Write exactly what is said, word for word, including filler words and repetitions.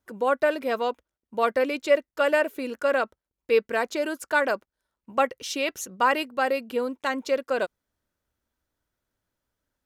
Bottle घेवप, बोटलीचेर colour fill करप, पेपराचेरूच काडप, बट शेप्स बारीक बारीक घेवन तांचेर करप.